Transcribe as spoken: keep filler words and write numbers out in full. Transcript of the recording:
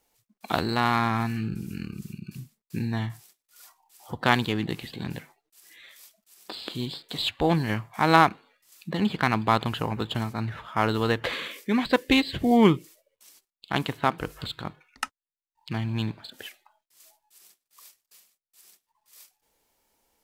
Αλλά ναι, έχω κάνει και βίντεο και στη Slender και είχε και spawner, αλλά δεν είχε κανένα button, ξέρω να το να κάνει χάρη, οπότε είμαστε peaceful. Αν και θα έπρεπε φυσικά να μην είμαστε peaceful.